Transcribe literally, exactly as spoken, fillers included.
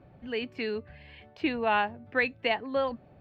to to uh, break that little